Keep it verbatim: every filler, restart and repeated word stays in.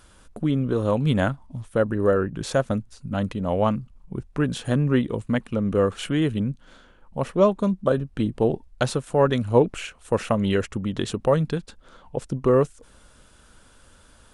Queen Wilhelmina on February the seventh, nineteen oh one, with Prince Henry of Mecklenburg-Schwerin, was welcomed by the people as affording hopes, for some years to be disappointed, of the birth